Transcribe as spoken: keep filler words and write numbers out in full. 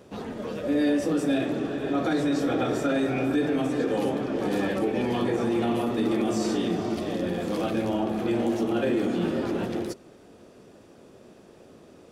えー、そうですね、若い選手がたくさん出てますけど、えー、僕も負けずに頑張っていきますし、えー、若手も見本となれるように